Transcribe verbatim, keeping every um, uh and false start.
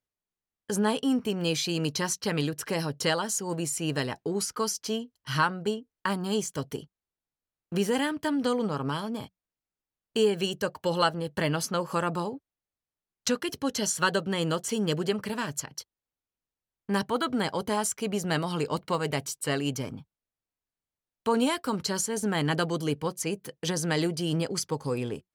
S najintímnejšími časťami ľudského tela súvisí veľa úzkosti, hanby a neistoty. Vyzerám tam dolu normálne? Je výtok pohlavne prenosnou chorobou? Čo keď počas svadobnej noci nebudem krvácať? Na podobné otázky by sme mohli odpovedať celý deň. Po nejakom čase sme nadobudli pocit, že sme ľudí neuspokojili.